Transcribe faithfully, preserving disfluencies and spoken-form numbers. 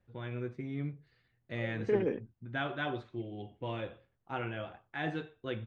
playing on the team, and so Really? that that was cool. But I don't know, as a like